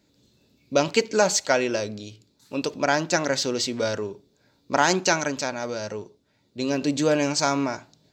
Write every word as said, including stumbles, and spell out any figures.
Bangkitlah sekali lagi untuk merancang resolusi baru, merancang rencana baru dengan tujuan yang sama,